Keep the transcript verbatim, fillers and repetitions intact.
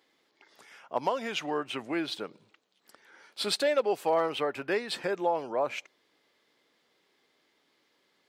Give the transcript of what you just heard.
Among his words of wisdom, sustainable farms are today's headlong rush